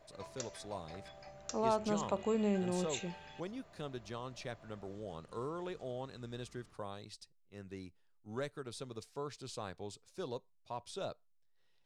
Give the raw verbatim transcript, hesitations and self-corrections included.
of Philip's life Ладно, спокойной ночи. When you come to John chapter number one, early on in the ministry of Christ, in the record of some of the first disciples, Philip pops up.